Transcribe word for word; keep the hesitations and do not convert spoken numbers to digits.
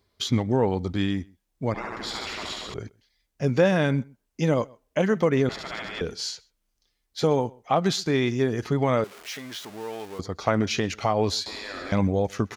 in the world to be one hundred percent. And then, you know, everybody has ideas. So obviously, if we want to change the world with a climate change policy, animal welfare